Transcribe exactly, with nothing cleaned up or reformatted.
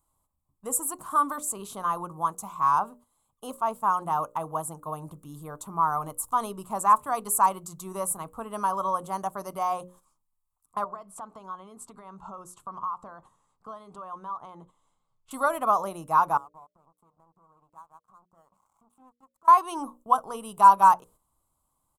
This is a conversation I would want to have if I found out I wasn't going to be here tomorrow. And it's funny because after I decided to do this and I put it in my little agenda for the day, I read something on an Instagram post from author Glennon Doyle Melton. She wrote it about Lady Gaga. She was describing what Lady Gaga